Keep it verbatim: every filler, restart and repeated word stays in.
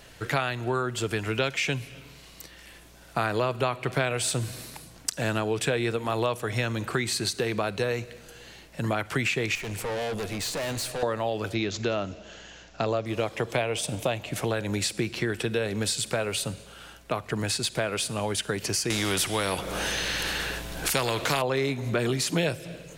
For kind words of introduction. I love Doctor Patterson, and I will tell you that my love for him increases day by day, and my appreciation for all that he stands for and all that he has done. I love you, Doctor Patterson. Thank you for letting me speak here today. Missus Patterson, Doctor Missus Patterson, always great to see you as well. Fellow colleague, Bailey Smith.